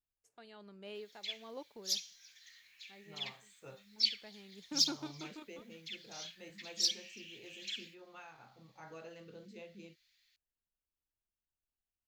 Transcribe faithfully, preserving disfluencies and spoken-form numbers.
espanhol no meio, tava uma loucura. Mas, Nossa. Gente, muito perrengue. Não, mas perrengue bravo mesmo. Mas eu já tive, eu já tive uma, um, agora lembrando de Airbnb,